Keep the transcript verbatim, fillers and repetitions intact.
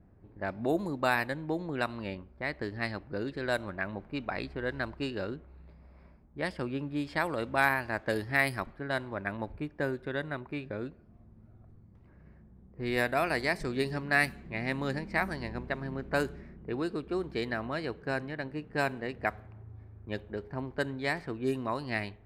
là bốn mươi ba đến bốn mươi lăm ngàn, trái từ hai hộp rưỡi trở lên và nặng một ki lô bảy cho đến năm ki lô rưỡi. Giá sầu riêng Di sáu loại ba là từ hai hộp trở lên và nặng một ki lô tư cho đến năm ki lô rưỡi. Thì đó là giá sầu riêng hôm nay ngày hai mươi tháng sáu năm hai nghìn không trăm hai mươi tư. Thì quý cô chú anh chị nào mới vào kênh nhớ đăng ký kênh để cập nhật được thông tin giá sầu riêng mỗi ngày.